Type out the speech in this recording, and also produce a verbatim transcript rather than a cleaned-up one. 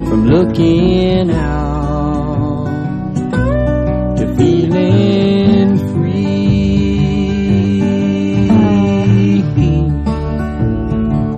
from looking out to feeling free.